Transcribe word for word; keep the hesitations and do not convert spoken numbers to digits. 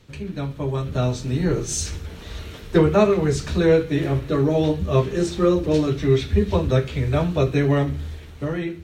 Kingdom for one thousand years. They were not always clear the, uh, the role of Israel, role of Jewish people in the kingdom, but they were very